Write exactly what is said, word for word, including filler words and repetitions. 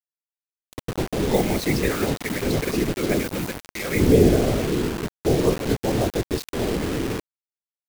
como se hicieron los primeros trescientos años donde había veinte.